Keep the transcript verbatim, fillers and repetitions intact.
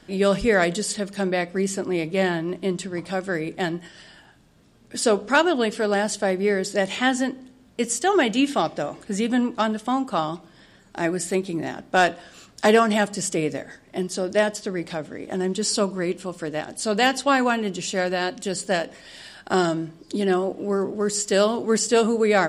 You'll hear I just have come back recently again into recovery. And so probably for the last five years, that hasn't, it's still my default though, because even on the phone call, I was thinking that. But I don't have to stay there. And so that's the recovery. And I'm just so grateful for that. So that's why I wanted to share that, just that, um, you know, we're we're still we're still who we are.